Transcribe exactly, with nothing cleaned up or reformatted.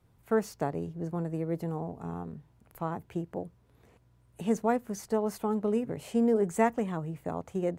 first study. He was one of the original um, five people. His wife was still a strong believer. She knew exactly how he felt. He had